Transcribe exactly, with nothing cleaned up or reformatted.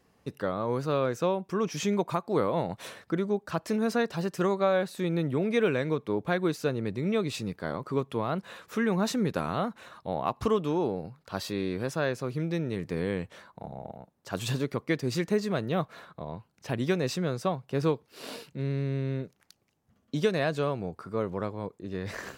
그러니까 회사에서 불러주신 것 같고요. 그리고 같은 회사에 다시 들어갈 수 있는 용기를 낸 것도 팔구일사님의 능력이시니까요. 그것 또한 훌륭하십니다. 어, 앞으로도 다시 회사에서 힘든 일들 어, 자주자주 겪게 되실 테지만요. 어, 잘 이겨내시면서 계속 음... 이겨내야죠. 뭐 그걸 뭐라고 이게